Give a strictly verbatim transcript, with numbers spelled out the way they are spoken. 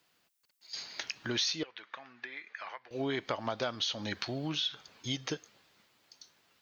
Le sire de Candé, rabroué par madame son épouse, id.